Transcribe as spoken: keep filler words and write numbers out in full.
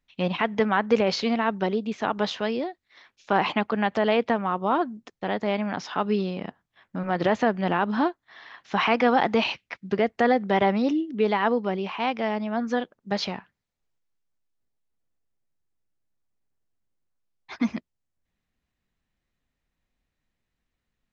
يعني حد معدي العشرين يلعب باليه دي صعبة شوية. فاحنا كنا تلاتة مع بعض، تلاتة يعني من أصحابي من المدرسة بنلعبها. فحاجة بقى ضحك بجد، تلات براميل بيلعبوا باليه، حاجة يعني منظر بشع.